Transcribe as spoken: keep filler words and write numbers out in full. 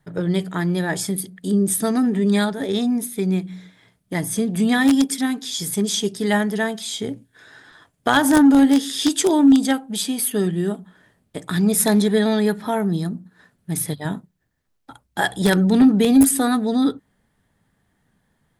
Örnek anne ver. Şimdi insanın dünyada en seni yani seni dünyaya getiren kişi, seni şekillendiren kişi bazen böyle hiç olmayacak bir şey söylüyor. E, anne sence ben onu yapar mıyım? Mesela. A- Ya bunun benim sana bunu